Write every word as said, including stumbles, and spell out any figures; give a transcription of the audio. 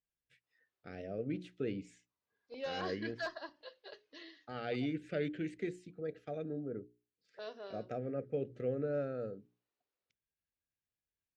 Ah, é o Rich Place. Yeah. Aí, eu, aí foi aí que eu esqueci como é que fala número. Ela Aham. tava na poltrona